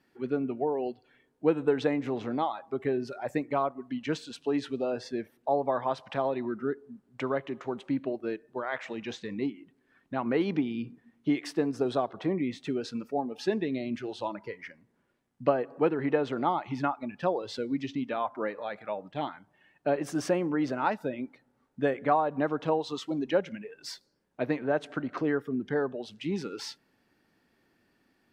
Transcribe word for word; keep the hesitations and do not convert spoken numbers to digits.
within the world, whether there's angels or not, because I think God would be just as pleased with us if all of our hospitality were dire- directed towards people that were actually just in need. Now, maybe he extends those opportunities to us in the form of sending angels on occasion, but whether he does or not, he's not going to tell us, so we just need to operate like it all the time. Uh, it's the same reason I think that God never tells us when the judgment is. I think that's pretty clear from the parables of Jesus.